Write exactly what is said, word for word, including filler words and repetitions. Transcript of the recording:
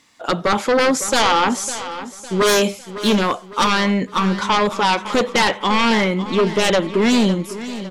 a buffalo sauce with, you know, on, on cauliflower, put that on your bed of greens,